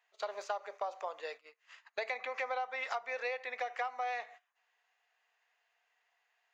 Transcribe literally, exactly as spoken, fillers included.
Service आपके पास पहुंच जाएगी। लेकिन क्योंकि मेरा अभी अभी रेट इनका कम है